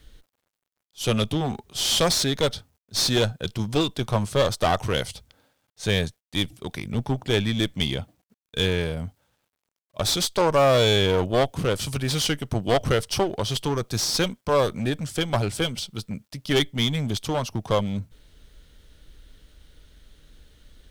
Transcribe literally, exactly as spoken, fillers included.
Så når du så sikkert siger, at du ved, det kom før StarCraft, så jeg, det, okay, nu googler jeg lige lidt mere. Øh, og så står der øh, Warcraft, så fordi så søgte jeg på Warcraft to, og så stod der december nitten femoghalvfems. Hvis den, det giver ikke mening, hvis toeren skulle komme